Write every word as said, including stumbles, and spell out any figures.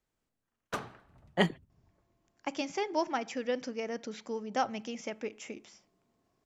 I can send both my children together to school without making separate trips